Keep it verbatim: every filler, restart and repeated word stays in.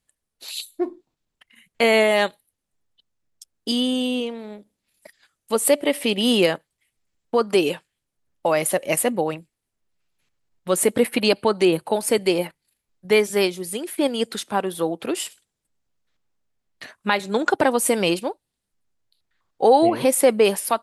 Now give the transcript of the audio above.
É, e você preferia poder. Ó, essa, essa é boa, hein? Você preferia poder conceder desejos infinitos para os outros, mas nunca para você mesmo? Ou Sim. receber só